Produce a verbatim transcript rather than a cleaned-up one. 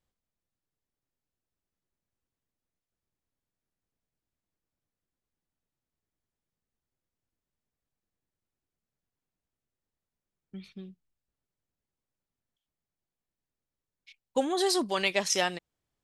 Ujú. ¿Cómo se supone que hacían?